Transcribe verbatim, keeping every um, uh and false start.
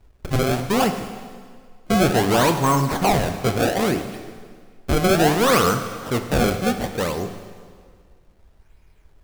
Most likely, he was a well-grown child for their age, but they were, so far as this goes,